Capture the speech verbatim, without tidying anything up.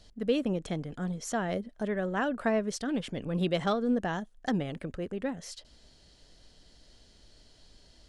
The bathing attendant on his side uttered a loud cry of astonishment when he beheld in the bath a man completely dressed.